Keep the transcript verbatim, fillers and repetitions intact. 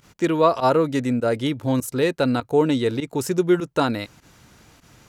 ತ್ತಿರುವ ಆರೋಗ್ಯದಿಂದಾಗಿ ಭೋಂಸ್ಲೆ ತನ್ನ ಕೋಣೆಯಲ್ಲಿ ಕುಸಿದು ಬೀಳುತ್ತಾನೆ.